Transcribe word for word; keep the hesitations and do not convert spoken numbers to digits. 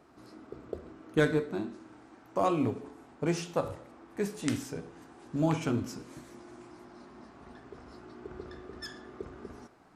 क्या कहते हैं? ताल्लुक, रिश्ता किस चीज से? मोशन से।